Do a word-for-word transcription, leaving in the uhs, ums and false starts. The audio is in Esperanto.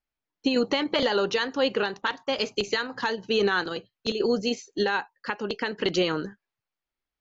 Tiutempe la loĝantoj grandparte estis jam kalvinanoj, ili uzis la katolikan preĝejon.